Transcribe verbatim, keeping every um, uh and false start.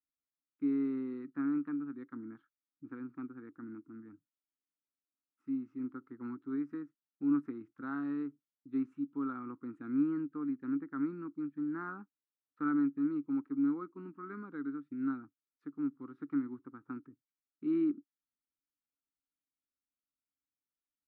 Que también me encanta salir a caminar. O sea, me encanta salir a caminar también. Sí, siento que como tú dices, uno se distrae, yo disipo la- los pensamientos, literalmente camino, no pienso en nada, solamente en mí, como que me voy con un problema, regreso sin nada. Eso como por eso que me gusta bastante. Y